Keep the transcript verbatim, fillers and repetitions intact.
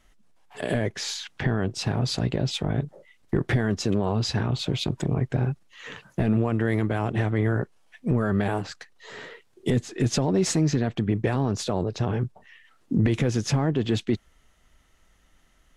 ex-parents' house, I guess, right? Your parents-in-law's house or something like that, and wondering about having her wear a mask. It's it's all these things that have to be balanced all the time, because it's hard to just be